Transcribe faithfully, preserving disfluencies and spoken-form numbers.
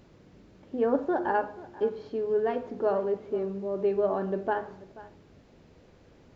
he also asked if she would like to go out with him while they were on the bus